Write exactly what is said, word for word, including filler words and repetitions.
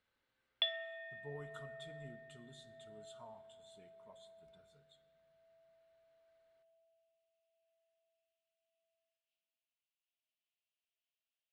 The boy continued to listen to his heart as they crossed the desert.